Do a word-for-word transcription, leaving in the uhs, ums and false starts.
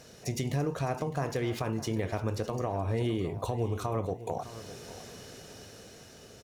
จริงๆถ้าลูกค้าต้องการจะรีฟันจริงๆเนี่ยครับมันจะต้องรอให้ข้อมูลมันเข้าระบบก่อน